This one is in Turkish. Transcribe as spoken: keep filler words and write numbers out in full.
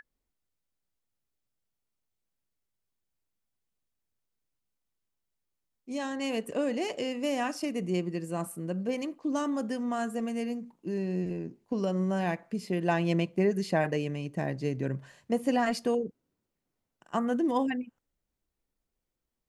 Yani evet öyle e, veya şey de diyebiliriz aslında. Benim kullanmadığım malzemelerin e, kullanılarak pişirilen yemekleri dışarıda yemeyi tercih ediyorum. Mesela işte o, anladın mı? O hani